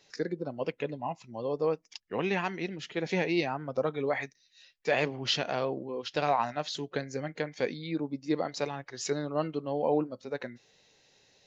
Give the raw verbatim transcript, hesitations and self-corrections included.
كتير جدا لما اقعد اتكلم معاهم في الموضوع دوت يقول لي يا عم ايه المشكله فيها ايه يا عم، ده راجل واحد تعب وشقى واشتغل على نفسه، وكان زمان كان فقير، وبيدي بقى مثال عن كريستيانو رونالدو ان هو اول ما ابتدى كان